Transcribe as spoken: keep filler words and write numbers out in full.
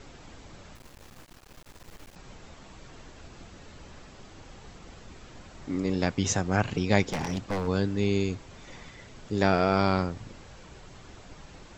La pizza más rica que hay, pues, weón, de la...